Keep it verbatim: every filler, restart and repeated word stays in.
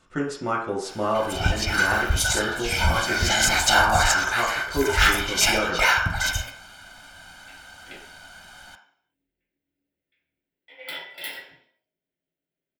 Prince Michael smiled with enigmatic, gentle confidence in his mouth and caught the coat sleeve of the other.